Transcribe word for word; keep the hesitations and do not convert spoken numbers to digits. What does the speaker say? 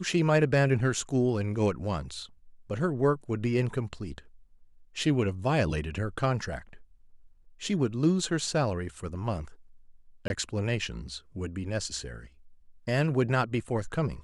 She might abandon her school and go at once, but her work would be incomplete. She would have violated her contract. She would lose her salary for the month. Explanations would be necessary, and would not be forthcoming.